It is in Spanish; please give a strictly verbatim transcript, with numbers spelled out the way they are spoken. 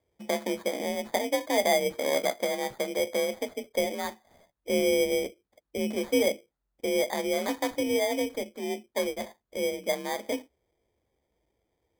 esta función es necesaria para eso, la programación de todo ese sistema. Eh, inclusive, eh, había una facilidad de que tú podías eh, llamarte